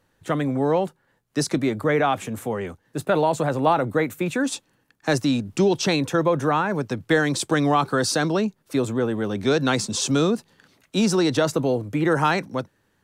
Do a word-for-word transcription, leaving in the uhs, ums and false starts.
drumming world, this could be a great option for you. This pedal also has a lot of great features. Has the dual chain turbo drive with the bearing spring rocker assembly. Feels really, really good, nice and smooth. Easily adjustable beater height with